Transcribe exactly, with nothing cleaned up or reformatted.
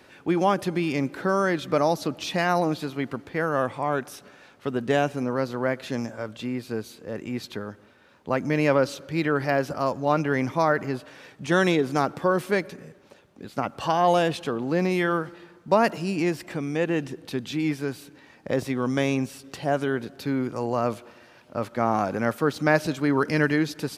We want to be encouraged but also challenged as we prepare our hearts for the death and the resurrection of Jesus at Easter. Like many of us, Peter has a wandering heart. His journey is not perfect, it's not polished or linear, but he is committed to Jesus as he remains tethered to the love of God. In our first message, we were introduced to